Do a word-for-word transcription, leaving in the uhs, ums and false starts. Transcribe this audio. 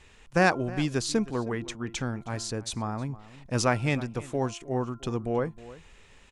"That will be the simpler way to return," I said, smiling, as I handed the forged order to the boy.